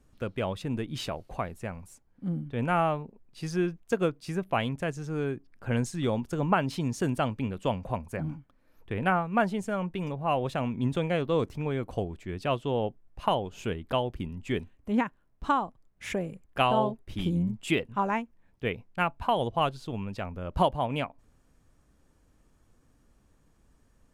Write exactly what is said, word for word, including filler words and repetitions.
的表现的一小块这样子。嗯，对，那其实这个其实反映在这是可能是有这个慢性肾脏病的状况这样。嗯、对，那慢性肾脏病的话，我想民众应该有都有听过一个口诀，叫做泡水高频券。等一下，泡水高频券。好，来，对，那泡的话就是我们讲的泡泡尿。